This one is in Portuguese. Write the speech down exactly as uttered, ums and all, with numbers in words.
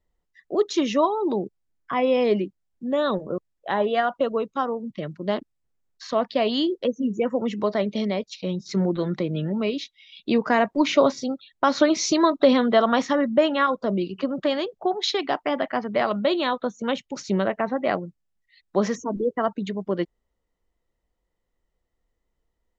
O tijolo? Aí ele, não. eu- Aí ela pegou e parou um tempo, né? Só que aí, esses dias fomos botar a internet, que a gente se mudou não tem nenhum mês, e o cara puxou assim, passou em cima do terreno dela, mas sabe, bem alto, amiga, que não tem nem como chegar perto da casa dela, bem alto assim, mas por cima da casa dela. Você sabia que ela pediu pra poder.